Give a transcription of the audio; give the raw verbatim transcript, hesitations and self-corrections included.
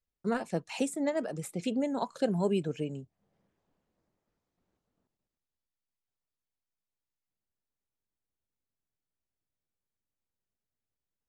فاهمة؟ فبحيث ان انا ابقى بستفيد منه اكتر ما هو بيضرني.